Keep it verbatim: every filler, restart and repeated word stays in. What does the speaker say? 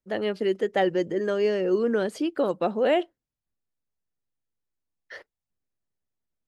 tan enfrente tal vez del novio de uno, así como para joder.